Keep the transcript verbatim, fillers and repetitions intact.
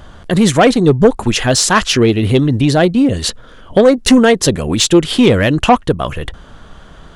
And he's writing a book which has saturated him in these ideas. Only two nights ago we stood here and talked about it.